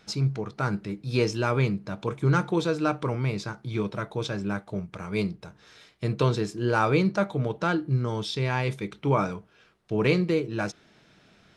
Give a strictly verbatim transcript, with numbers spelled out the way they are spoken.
importante y es la venta, porque una cosa es la promesa y otra cosa es la compraventa. Entonces, la venta como tal no se ha efectuado, por ende, las